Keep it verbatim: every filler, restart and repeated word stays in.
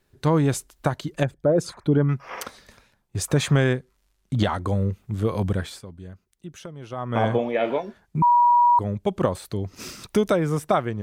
To jest taki F P S, w którym jesteśmy jagą, wyobraź sobie. I przemierzamy... Babą jagą? Po prostu. Tutaj zostawię nie